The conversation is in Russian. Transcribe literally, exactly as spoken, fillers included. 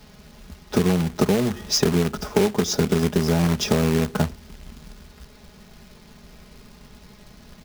Трум-трум, селект фокусы, разрезаем человека.